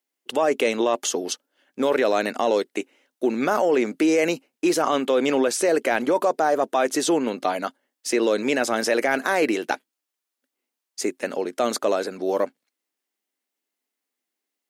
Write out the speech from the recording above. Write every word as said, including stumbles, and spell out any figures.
Vaikein lapsuus, norjalainen aloitti, kun mä olin pieni, isä antoi minulle selkään joka päivä paitsi sunnuntaina. Silloin minä sain selkään äidiltä. Sitten oli tanskalaisen vuoro.